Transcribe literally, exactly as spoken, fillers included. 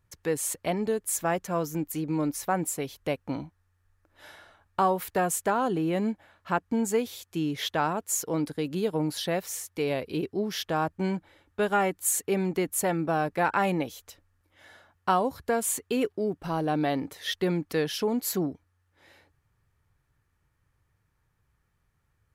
bis Ende zweitausendsiebenundzwanzig decken. Auf das Darlehen hatten sich die Staats- und Regierungschefs der E U-Staaten bereits im Dezember geeinigt. Auch das E U-Parlament stimmte schon zu.